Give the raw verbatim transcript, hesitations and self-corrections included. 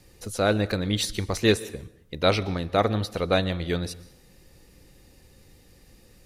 социально-экономическим последствиям и даже гуманитарным страданиям ее населения.